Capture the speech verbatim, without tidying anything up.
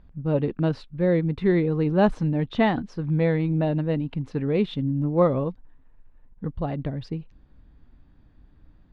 but it must very materially lessen their chance of marrying men of any consideration in the world," replied Darcy.